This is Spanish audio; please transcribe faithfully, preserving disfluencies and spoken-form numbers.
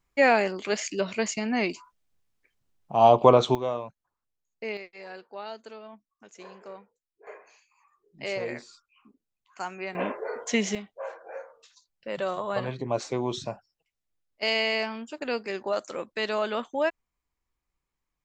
Ya, el res- los Resident Evil. Ah, ¿cuál has jugado? Eh, al cuatro, al cinco. El Eh, seis. también. Sí, sí. Pero ¿Cuál bueno. es el que más te gusta? Eh, yo creo que el cuatro, pero lo jugué